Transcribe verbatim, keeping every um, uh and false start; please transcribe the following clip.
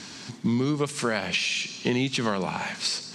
move afresh in each of our lives.